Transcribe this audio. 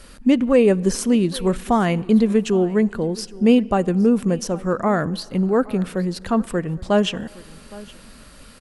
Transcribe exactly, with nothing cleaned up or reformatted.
Midway of the sleeves were fine, individual wrinkles made by the movements of her arms in working for his comfort and pleasure.